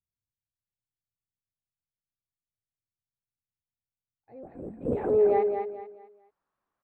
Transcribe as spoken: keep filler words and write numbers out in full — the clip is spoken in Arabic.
أيوه حقيقي أوي يعني.